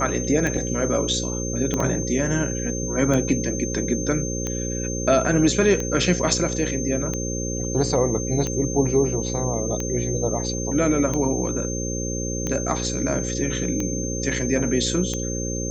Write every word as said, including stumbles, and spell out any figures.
مع الانديانا كانت مرعبه قوي الصراحه. بدايته مع الانديانا كانت مرعبه جدا جدا جدا. آه انا بالنسبه لي شايفه احسن لاعب في تاريخ انديانا. كنت لسه اقول لك الناس بتقول بول جورج، بس انا لا، روجي ميلر احسن طبعا. لا لا لا هو هو ده ده احسن لاعب في تاريخ ال- تاريخ انديانا بيسوس.